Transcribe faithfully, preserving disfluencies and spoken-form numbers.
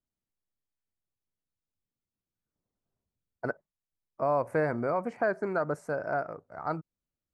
انا اه فاهم، هو مفيش حاجه تمنع، بس آه عندك